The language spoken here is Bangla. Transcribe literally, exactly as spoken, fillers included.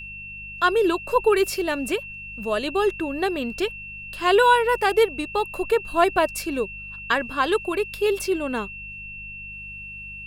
আমি লক্ষ্য করেছিলাম যে ভলিবল টুর্নামেন্টে খেলোয়াড়রা তাদের বিপক্ষকে ভয় পাচ্ছিল আর ভালো করে খেলছিল না।